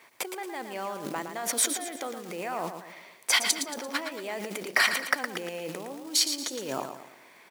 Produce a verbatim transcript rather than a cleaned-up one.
틈만 나면 만나서 수다를 떠는데요. 자주 봐도 할 이야기들이 가득한 게 너무 신기해요.